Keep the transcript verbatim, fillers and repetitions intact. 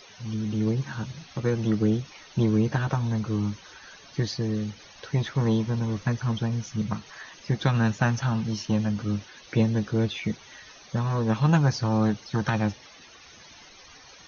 李李维他哦不是李维李维搭档那个就是推出了一个那个翻唱专辑嘛，就专门翻唱一些那个别人的歌曲，然后然后那个时候就大家